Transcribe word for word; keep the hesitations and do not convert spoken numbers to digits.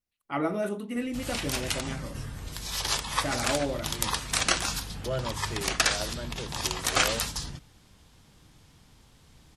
Hablando de eso, tú tienes limitaciones de comer arroz. O sea, la hora. Mira. Bueno, sí, realmente sí. Yo